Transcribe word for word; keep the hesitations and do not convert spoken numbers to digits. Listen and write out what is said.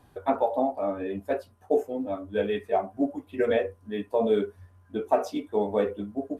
importante, hein, une fatigue profonde. Hein. Vous allez faire beaucoup de kilomètres. Les temps de, de pratique vont être beaucoup